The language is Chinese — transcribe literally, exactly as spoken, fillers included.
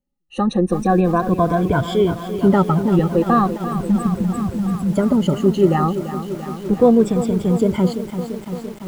双城总教练 Rocco Baldelli 表示，听到防护员回报，将动手术治疗，不过目前前田健太